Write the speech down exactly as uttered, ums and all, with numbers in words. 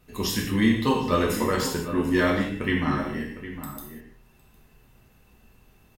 È costituito dalle foreste pluviali primarie.